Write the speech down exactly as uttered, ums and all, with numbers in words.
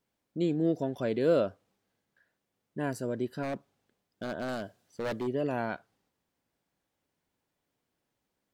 นี่หมู่ของข้อยเด้อน้าสวัสดีครับ อาอาสวัสดีเด้อล่ะ